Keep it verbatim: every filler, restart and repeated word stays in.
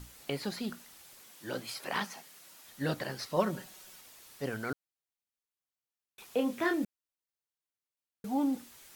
Eso sí, lo disfrazan, lo transforman, pero no lo... En cambio, según